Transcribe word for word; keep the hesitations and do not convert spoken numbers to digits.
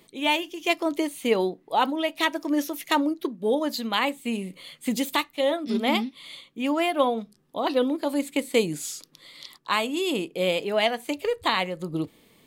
E aí, o que, que aconteceu? A molecada começou a ficar muito boa demais, se, se destacando, uhum. né? E o Heron, olha, eu nunca vou esquecer isso. Aí, é, eu era secretária do grupo.